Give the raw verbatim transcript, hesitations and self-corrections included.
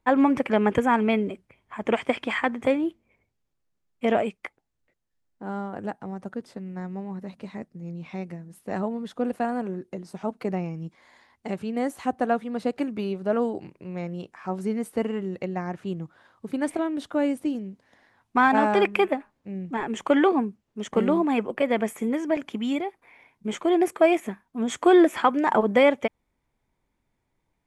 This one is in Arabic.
هل مامتك لما تزعل منك هتروح تحكي حد تاني؟ ايه رأيك؟ اه لا، ما اعتقدش ان ماما هتحكي حاجة يعني حاجة، بس هما مش كل فعلا ال- الصحاب كده يعني. آه، في ناس حتى لو في مشاكل بيفضلوا م- يعني حافظين السر ال- اللي عارفينه، وفي ناس طبعا مش كويسين. ما ف انا قلت لك كده. امم ما مش كلهم مش ايوه. كلهم هيبقوا كده، بس النسبة الكبيرة. مش كل الناس كويسة، ومش كل اصحابنا او الدايرة